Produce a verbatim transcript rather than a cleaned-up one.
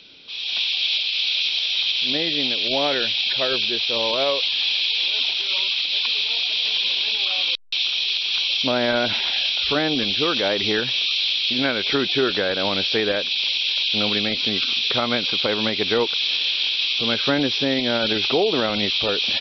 Amazing that water carved this all out. My uh, friend and tour guide here, he's not a true tour guide, I want to say that, so nobody makes any comments if I ever make a joke. But my friend is saying uh, there's gold around these parts.